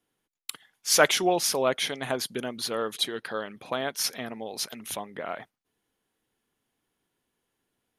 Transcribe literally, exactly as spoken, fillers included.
Sexual selection has been observed to occur in plants, animals, and fungi.